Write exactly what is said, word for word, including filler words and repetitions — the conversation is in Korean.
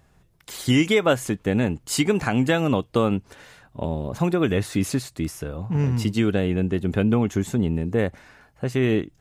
길게 봤을 때는 지금 당장은 어떤 어, 성적을 낼 수 있을 수도 있어요. 음. 지지율이나 이런 데 좀 변동을 줄 수는 있는데 사실